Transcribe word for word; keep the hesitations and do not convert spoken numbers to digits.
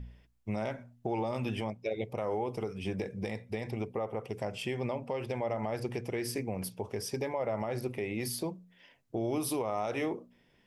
né? Pulando de uma tela para outra de, de- dentro do próprio aplicativo, não pode demorar mais do que três segundos, porque se demorar mais do que isso, o usuário